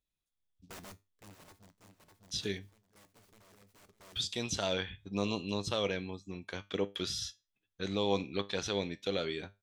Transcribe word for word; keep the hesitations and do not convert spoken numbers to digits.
Sí, pues quién sabe, no, no, no sabremos nunca, pero pues es lo, bon- lo que hace bonito la vida.